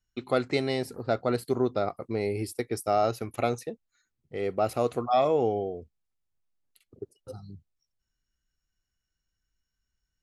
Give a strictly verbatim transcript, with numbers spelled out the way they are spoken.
¿Y cuál tienes, o sea, cuál es tu ruta? Me dijiste que estabas en Francia. Eh, ¿vas a otro lado o...?